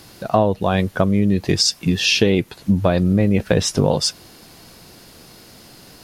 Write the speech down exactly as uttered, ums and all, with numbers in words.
The outlying communities is shaped by many festivals.